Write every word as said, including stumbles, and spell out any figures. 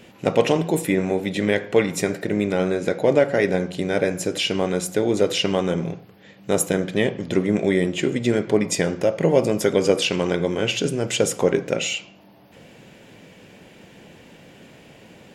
Na początku filmu widzimy, jak policjant kryminalny zakłada kajdanki na ręce trzymane z tyłu zatrzymanemu. Następnie, w drugim ujęciu, widzimy policjanta prowadzącego zatrzymanego mężczyznę przez korytarz.